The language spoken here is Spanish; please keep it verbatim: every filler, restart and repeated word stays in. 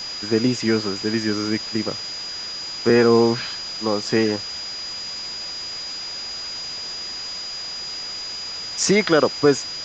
Es delicioso, es delicioso ese clima. Pero, no sé. Sí, claro, pues